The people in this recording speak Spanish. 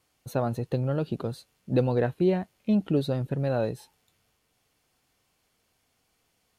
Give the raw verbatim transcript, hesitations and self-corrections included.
los avances tecnológicos, demografía e incluso enfermedades.